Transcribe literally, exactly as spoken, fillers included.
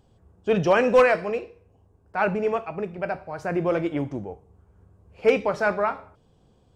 যদি জয়েন কৰে আপুনি তাৰ বিনিময়ত আপুনি কিবা এটা পইচা দিব লাগে ইউটিউবক সেই পইচাৰ পৰা